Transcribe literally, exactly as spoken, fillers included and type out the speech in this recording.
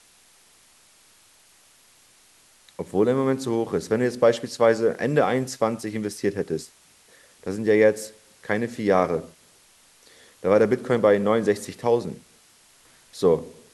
Obwohl er im Moment zu hoch ist. Wenn du jetzt beispielsweise Ende einundzwanzig investiert hättest, das sind ja jetzt keine vier Jahre, da war der Bitcoin bei neunundsechzigtausend. So,